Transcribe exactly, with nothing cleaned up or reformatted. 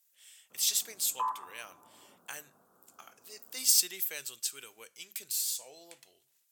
It's just been swapped around. And uh, th- these City fans on Twitter were inconsolable